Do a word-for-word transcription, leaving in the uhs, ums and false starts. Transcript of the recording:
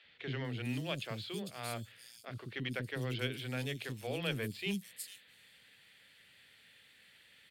keďže mám že nula času a ako keby takého, že, že na nejaké voľné veci,